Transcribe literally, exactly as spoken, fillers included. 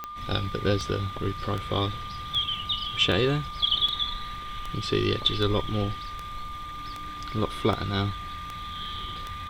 um, but there's the reprofile machete there. You can see the edge is a lot more, a lot flatter now.